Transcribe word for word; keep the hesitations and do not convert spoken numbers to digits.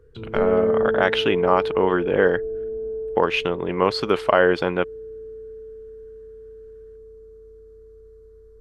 uh, are actually not over there, fortunately. Most of the fires end up